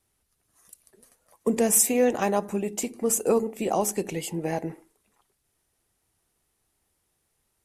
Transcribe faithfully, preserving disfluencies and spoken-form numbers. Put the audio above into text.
Und das Fehlen einer Politik muss irgendwie ausgeglichen werden.